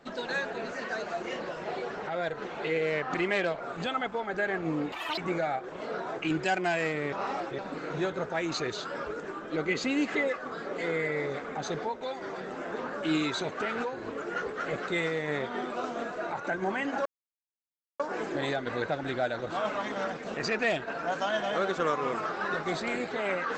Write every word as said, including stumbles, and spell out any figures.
A ver, eh, primero, yo no me puedo meter en política interna de, de otros países. Lo que sí dije eh, hace poco y sostengo es que hasta el momento... Vení, dame, porque está complicada la cosa. ¿Ese té? Lo que sí dije